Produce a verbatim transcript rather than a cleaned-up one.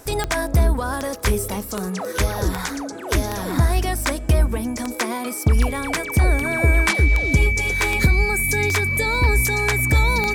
Think about that water tastes like fun. Yeah, yeah. My girl sweet get rain confetti sweet on your tongue.